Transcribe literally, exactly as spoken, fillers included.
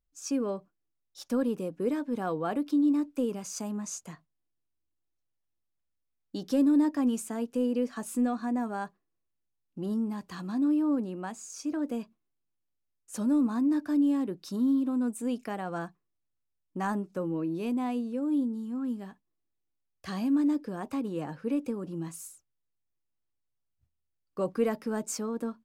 死を一人でぶらぶらお歩きになっていらっしゃいました。池の中に咲いている蓮の花は、みんな玉のように真っ白で、その真ん中にある金色の髄からは、何とも言えない良い匂いが、絶え間なくあたりへあふれております。極楽はちょうど、